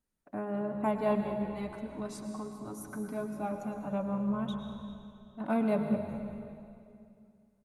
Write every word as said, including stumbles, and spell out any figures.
Ee, her yer birbirine yakın. Ulaşım konusunda sıkıntı yok zaten. Arabam var. Yani öyle yapıyoruz.